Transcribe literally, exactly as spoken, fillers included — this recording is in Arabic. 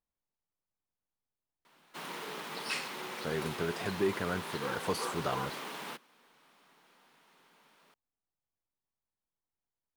طيب انت بتحب ايه كمان في الفاست فود عامة؟